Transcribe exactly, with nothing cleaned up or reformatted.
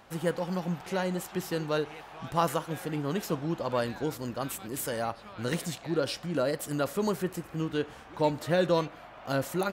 sich ja doch noch ein kleines bisschen, weil ein paar Sachen finde ich noch nicht so gut, aber im Großen und Ganzen ist er ja ein richtig guter Spieler. Jetzt in der fünfundvierzigsten Minute kommt Heldon, äh, Flanke.